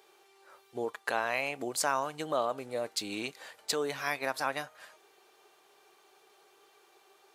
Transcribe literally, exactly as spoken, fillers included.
một cái bốn sao ấy, nhưng mà mình chỉ chơi hai cái năm sao nhá.